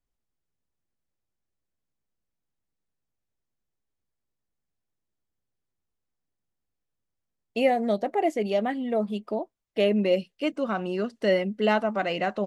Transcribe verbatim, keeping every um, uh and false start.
Y ¿no te parecería más lógico que en vez que tus amigos te den plata para ir a tomar